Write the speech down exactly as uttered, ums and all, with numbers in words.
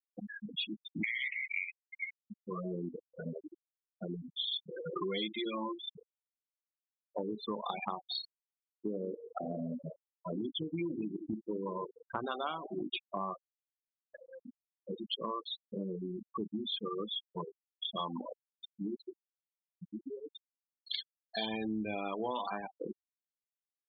she and uh, and uh, radios. Also, I have uh, an interview with the people of Canada, which are uh, editors and producers for some of music videos. And uh, well, I have